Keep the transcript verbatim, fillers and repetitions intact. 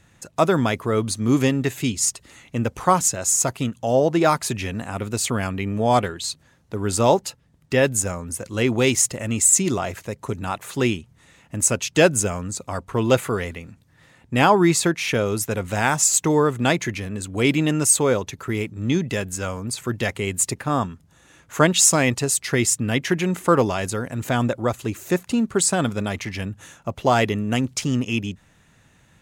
Other microbes move in to feast, in the process sucking all the oxygen out of the surrounding waters. The result? Dead zones that lay waste to any sea life that could not flee. And such dead zones are proliferating. Now research shows that a vast store of nitrogen is waiting in the soil to create new dead zones for decades to come. French scientists traced nitrogen fertilizer and found that roughly fifteen percent of the nitrogen applied in nineteen eighty